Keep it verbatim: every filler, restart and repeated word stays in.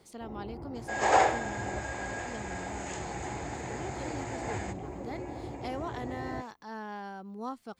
السلام عليكم يا صديقتي جدا. ايوه انا آه موافق